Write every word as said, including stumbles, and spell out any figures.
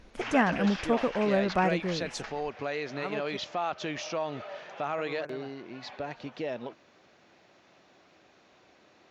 Sit down and we'll talk it all yeah, over by degrees. Great centre forward play, isn't it? You know, he's far too strong for Harrogate. He's back again. Look.